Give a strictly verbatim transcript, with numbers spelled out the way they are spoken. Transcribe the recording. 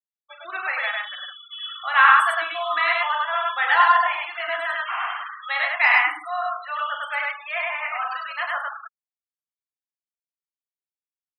पूरा परिवार और आप सभी को मैं बहुत बहुत बड़ा थैंक यू देना चाहती हूँ, मेरे फैंस को जो सब्सक्राइब किए हैं और जो बिना